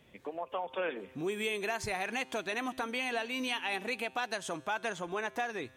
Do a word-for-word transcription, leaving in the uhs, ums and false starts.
¿Y cómo están ustedes? Muy bien, gracias. Ernesto, tenemos también en la línea a Enrique Patterson. Patterson, buenas tardes.